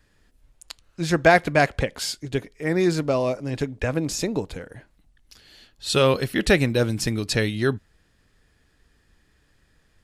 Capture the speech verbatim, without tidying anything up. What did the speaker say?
These are back-to-back picks. He took Andy Isabella, and then he took Devin Singletary. So if you're taking Devin Singletary, you're